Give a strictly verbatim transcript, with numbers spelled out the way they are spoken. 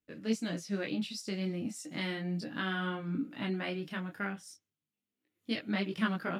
listeners who are interested in this and um, and maybe come across, yeah, maybe come across